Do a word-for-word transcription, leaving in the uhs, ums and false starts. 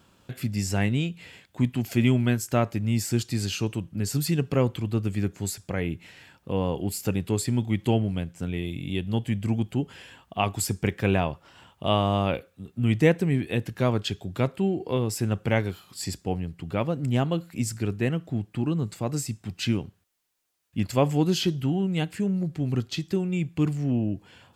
някакви дизайни, които в един момент стават едни и същи, защото не съм си направил труда да видя какво се прави а, отстрани. Тоест има го и този момент, нали, и едното и другото, ако се прекалява. А, но идеята ми е такава, че когато а, се напрягах, си спомням тогава, нямах изградена култура на това да си почивам. И това водеше до някакви умопомрачителни първо